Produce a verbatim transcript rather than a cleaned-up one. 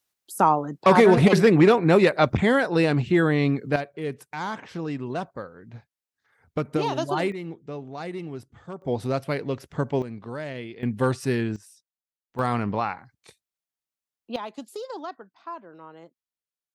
solid pattern. Okay, well, here's the thing. We don't know yet. Apparently, I'm hearing that it's actually leopard, but the yeah, lighting the lighting was purple, so that's why it looks purple and gray and versus brown and black. Yeah, I could see the leopard pattern on it.